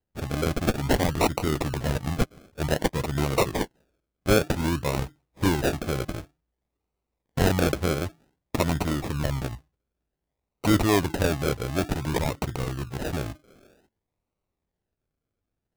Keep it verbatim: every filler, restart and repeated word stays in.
This is the cold weather, this is the right to go with the snow.